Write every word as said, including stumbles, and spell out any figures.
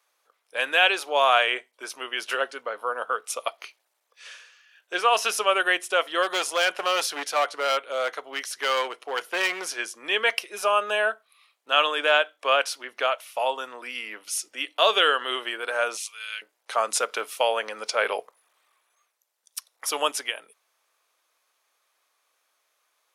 And that is why this movie is directed by Werner Herzog. There's also some other great stuff. Yorgos Lanthimos, who we talked about uh, a couple weeks ago with Poor Things. His Nimic is on there. Not only that, but we've got Fallen Leaves, the other movie that has the concept of falling in the title. So once again,